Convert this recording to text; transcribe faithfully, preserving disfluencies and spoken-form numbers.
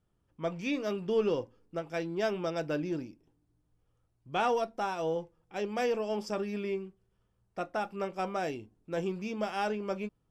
maging ang dulo ng kanyang mga daliri. Bawat tao ay mayroong sariling tatak ng kamay na hindi maaring maging